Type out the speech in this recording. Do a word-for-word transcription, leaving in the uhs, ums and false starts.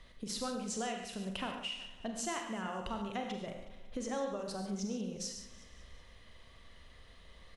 He swung his legs from the couch, and sat now upon the edge of it, his elbows on his knees.